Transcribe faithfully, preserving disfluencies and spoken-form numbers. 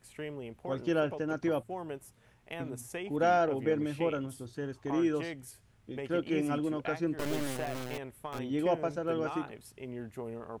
cualquier alternativa curar o ver mejor a nuestros seres queridos. Y creo que en alguna ocasión también eh, llegó a pasar algo así